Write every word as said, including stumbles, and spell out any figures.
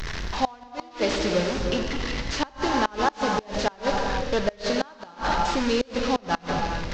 Hornbill festival ਇੱਕ ਛੱਤ ਨਾਲਾ ਸੱਭਿਆਚਾਰਕ ਪ੍ਰਦਰਸ਼ਨਾਂ ਦਾ ਸੁਮੇਲ ਦਿਖਾਉਂਦਾ ਹੈ।